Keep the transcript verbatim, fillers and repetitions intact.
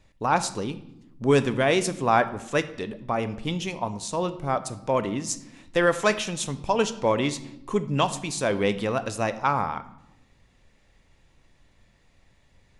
Lastly, were the rays of light reflected by impinging on the solid parts of bodies, their reflections from polished bodies could not be so regular as they are.